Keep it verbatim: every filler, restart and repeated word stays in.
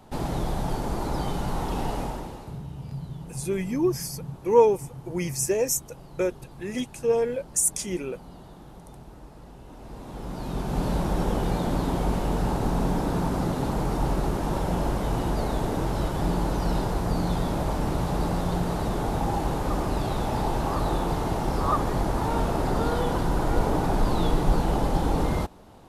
The youth drove with zest but little skill.